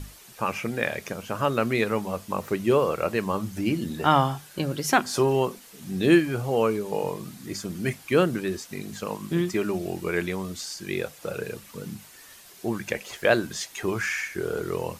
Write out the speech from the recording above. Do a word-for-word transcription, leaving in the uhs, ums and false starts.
pensionär kanske handlar mer om att man får göra det man vill. Ja, jo, det är sant. Så nu har jag liksom mycket undervisning som mm. teolog och religionsvetare på en, olika kvällskurser och